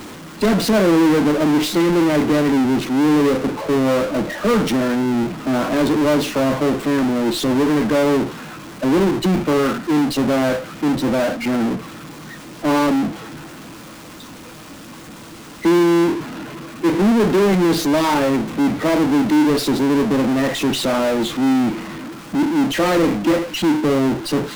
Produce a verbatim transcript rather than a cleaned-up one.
Deb said earlier that understanding identity was really at the core of her journey, uh, as it was for our whole family. So we're going to go a little deeper into that into that journey. Um, the, if we were doing this live, we'd probably do this as a little bit of an exercise. We we, we try to get people to